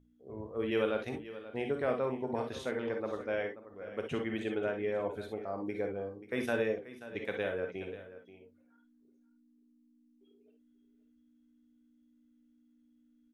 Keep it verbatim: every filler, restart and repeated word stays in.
वो- ये वाला थिंग। नहीं तो क्या होता है, उनको बहुत स्ट्रगल करना पड़ता है, बच्चों की भी जिम्मेदारी है, ऑफिस में काम भी कर रहे हैं, कई सारे दिक्कतें आ जाती हैं।